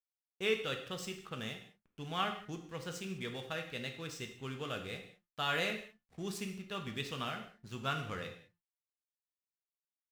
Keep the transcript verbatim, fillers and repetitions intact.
এই তথ্যচিটখনে তোমাৰ food processing ব্যৱসায় কেনেকৈ সেট কৰিব লাগে তাৰে সুচিন্তিত বিবেচনাৰ যোগান ধৰে।